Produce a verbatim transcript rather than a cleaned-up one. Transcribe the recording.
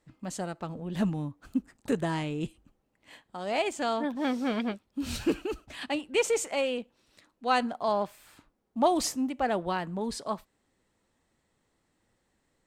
masarap ang ulam mo to die. Okay, so this is a one of most, hindi pala one, most of